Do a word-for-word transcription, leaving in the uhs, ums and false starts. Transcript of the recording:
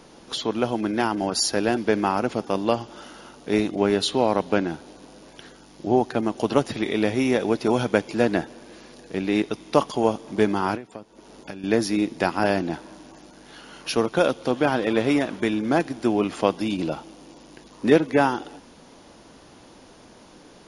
اكثر لهم النعمة والسلام بمعرفة الله إيه ويسوع ربنا. وهو كما قدرته الإلهية وتوهبت لنا اللي التقوى بمعرفة الذي دعانا شركاء الطبيعة الإلهية بالمجد والفضيلة. نرجع